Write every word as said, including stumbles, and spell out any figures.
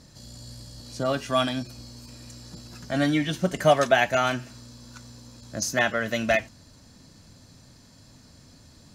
So it's running. And then you just put the cover back on and snap everything back.